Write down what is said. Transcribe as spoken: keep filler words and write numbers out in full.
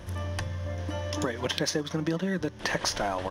Right, what did I say was going to build here? The textile work.